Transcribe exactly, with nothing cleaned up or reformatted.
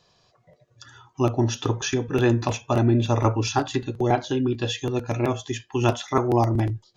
La construcció presenta els paraments arrebossats i decorats a imitació de carreus disposats regularment.